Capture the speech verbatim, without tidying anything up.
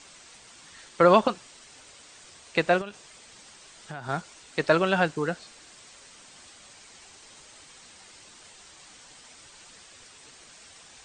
Pero vos, con- ¿qué tal con, ajá, ¿qué tal con las alturas?